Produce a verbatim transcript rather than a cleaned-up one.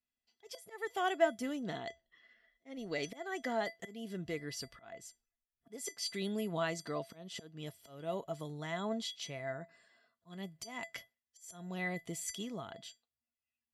I just never thought about doing that. Anyway, then I got an even bigger surprise. This extremely wise girlfriend showed me a photo of a lounge chair on a deck somewhere at this ski lodge.